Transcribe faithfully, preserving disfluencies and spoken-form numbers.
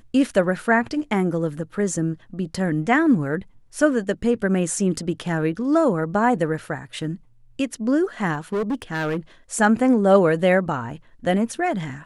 If the refracting angle of the prism be turned downward, so that the paper may seem to be carried lower by the refraction, its blue half will be carried something lower thereby than its red half.